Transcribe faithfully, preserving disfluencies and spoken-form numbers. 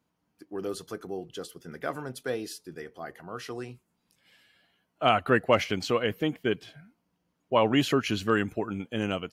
were those applicable just within the government space? Did they apply commercially? Uh, great question. So I think that while research is very important in and of itself,